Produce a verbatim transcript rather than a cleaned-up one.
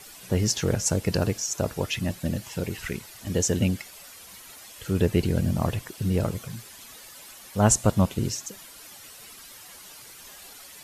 The History of Psychedelics, start watching at minute thirty-three, and there's a link to the video in, an article, in the article. Last but not least,